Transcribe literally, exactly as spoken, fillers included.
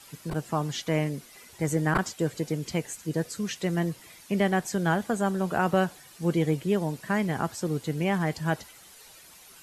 Reform stellen. Der Senat dürfte dem Text wieder zustimmen. In der Nationalversammlung aber, wo die Regierung keine absolute Mehrheit hat,